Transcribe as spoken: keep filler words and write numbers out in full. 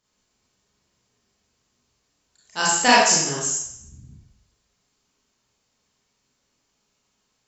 Оставьте нас.